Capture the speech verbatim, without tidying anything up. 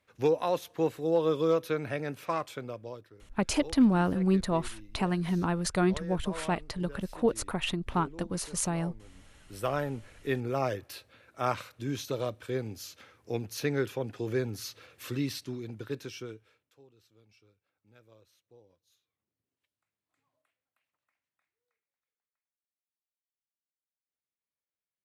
Wo Auspuffrohre rührten, hängen Pfadfinderbeutel. I tipped him well and went off, telling him I was going to Wattle Flat to look at a quartz crushing plant that was for sale. Sein in Leid, ach, düsterer Prinz, umzingelt von Provinz, fließt du in britische Todeswünsche, never sports.